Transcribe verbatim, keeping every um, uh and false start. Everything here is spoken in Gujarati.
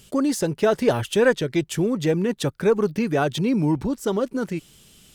લોકોની સંખ્યાથી આશ્ચર્યચકિત છું, જેમને ચક્રવૃદ્ધિ વ્યાજની મૂળભૂત સમજ નથી.